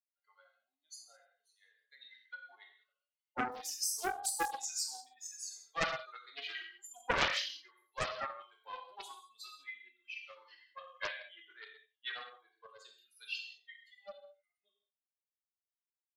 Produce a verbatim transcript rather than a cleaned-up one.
Наговариваю, не знаю, друзья, это, конечно, такое. Если снова вступить за своего пятидесятисемь два, который, конечно же, уступает Шухеру в плане работы по воздуху, но зато имеет очень хорошие подкалибры и работает по наземке достаточно эффективно.